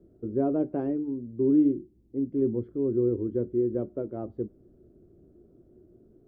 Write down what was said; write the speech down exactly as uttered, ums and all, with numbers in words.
ज़्यादा टाइम दूरी इनके लिए मुश्किल जो हो जाती है जब तक आपसे